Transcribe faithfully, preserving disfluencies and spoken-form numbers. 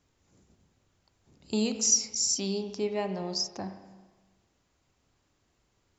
икс си девяносто